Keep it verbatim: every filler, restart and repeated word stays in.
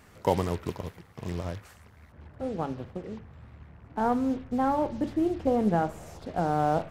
common outlook on, on life. Oh, wonderful. Um, now, between clay and dust, uh,